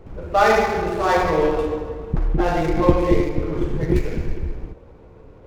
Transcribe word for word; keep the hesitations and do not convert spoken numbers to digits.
applies to disciples as he approaching crucifixion.